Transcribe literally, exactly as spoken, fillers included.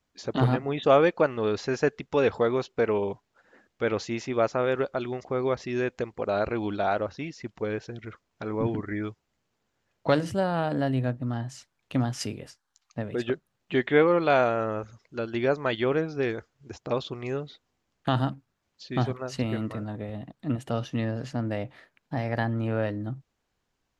Se pone Ajá. muy suave cuando es ese tipo de juegos, pero, pero sí, si vas a ver algún juego así de temporada regular o así, sí puede ser algo Ujú. aburrido. ¿Cuál es la, la liga que más, que más sigues de Pues yo, béisbol? yo creo la, las ligas mayores de, de Estados Unidos, Ajá. sí son Ajá. Sí, las que más. entiendo que en Estados Unidos es donde hay gran nivel, ¿no?